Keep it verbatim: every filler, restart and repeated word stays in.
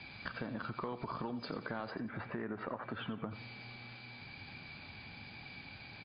in goedkope grond elkaars investeerders af te snoepen.